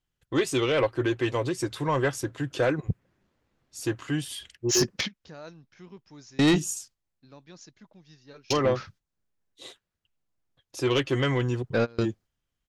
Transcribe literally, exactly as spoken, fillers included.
Oui, c'est vrai, alors que les pays nordiques, c'est tout l'inverse, c'est plus calme, c'est plus... C'est plus calme, plus reposé. Et L'ambiance est plus conviviale, je voilà. trouve. C'est vrai que même au niveau Euh, des,